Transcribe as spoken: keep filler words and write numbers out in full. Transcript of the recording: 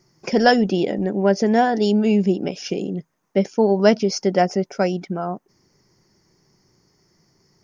Collodion was an early movie machine, before registered as a trademark.